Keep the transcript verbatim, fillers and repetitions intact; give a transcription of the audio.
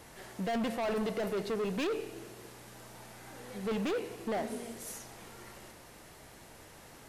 then the fall in the temperature will be will be less.